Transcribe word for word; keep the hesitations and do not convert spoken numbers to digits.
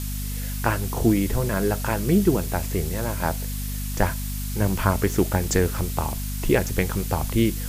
การคุยเท่านั้นและการไม่ด่วนตัดสินเนี่ยแหละครับจะนำพาไปสู่การเจอคำตอบที่อาจจะเป็นคำตอบที่